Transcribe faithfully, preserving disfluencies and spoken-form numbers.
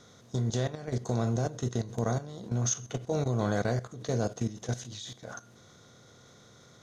In genere i comandanti temporanei non sottopongono le reclute ad attività fisica.